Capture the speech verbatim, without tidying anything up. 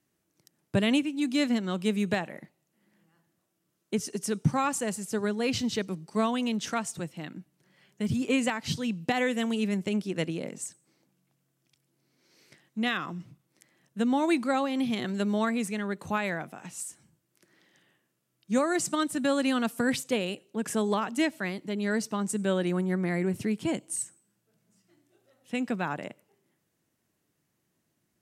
But anything you give him, he'll give you better. It's, it's a process. It's a relationship of growing in trust with him, that he is actually better than we even think he, that he is. Now, the more we grow in him, the more he's going to require of us. Your responsibility on a first date looks a lot different than your responsibility when you're married with three kids. Think about it.